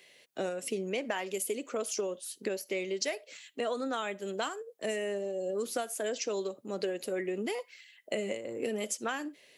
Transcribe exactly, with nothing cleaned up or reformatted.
e, filmi, belgeseli Crossroads gösterilecek ve onun ardından e, Vuslat Saraçoğlu moderatörlüğünde e, yönetmen